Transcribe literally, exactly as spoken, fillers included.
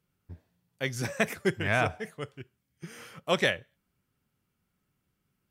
Exactly. Yeah. Exactly. Okay.